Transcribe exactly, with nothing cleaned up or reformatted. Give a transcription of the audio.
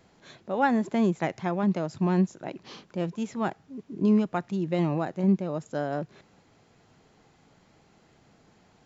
but what I understand is like Taiwan there was once like they have this what New Year party event or what then there was a